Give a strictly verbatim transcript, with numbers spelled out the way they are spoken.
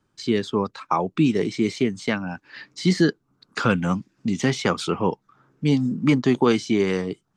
些说逃避的一些现象啊，其实可能你在小时候面面对过一些